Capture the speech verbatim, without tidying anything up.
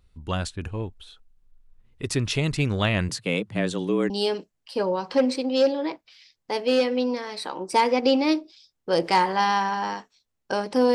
blasted hopes. Its enchanting landscape has allured niệm kiểu thân sinh viên luôn đấy. Tại vì mình sống xa gia đình ấy, với cả là ở thời